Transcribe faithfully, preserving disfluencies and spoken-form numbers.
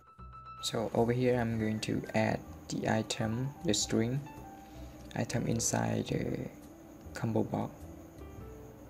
So over here I'm going to add the item, the string item inside the combo box.